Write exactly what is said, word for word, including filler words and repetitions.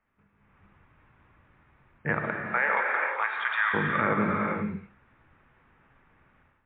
Yeah, I opened my studio um,